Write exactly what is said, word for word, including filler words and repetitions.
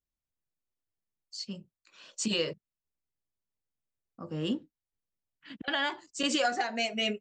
Sí. Sí, eh, ok. No, no, no. Sí, sí, o sea, me, me,